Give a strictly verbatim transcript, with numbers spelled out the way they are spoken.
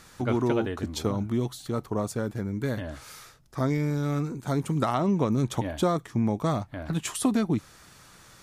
북으로 그렇죠. 무역 수지가 돌아서야 되는데 예. 당연 당연히 좀 나은 거는 적자 예. 규모가 예. 아주 축소되고 있.